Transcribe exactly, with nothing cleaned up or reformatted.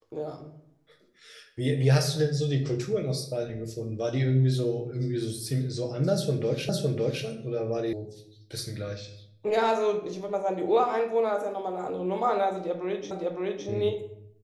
Ja. Wie, wie hast du denn so die Kultur in Australien gefunden? War die irgendwie so, irgendwie so ziemlich so anders von Deutschland, von Deutschland oder war die so ein bisschen gleich? Ja, also ich würde mal sagen, die Ureinwohner ist ja nochmal eine andere Nummer. Ne? Also die Aborigines, die Aborigines, Hm.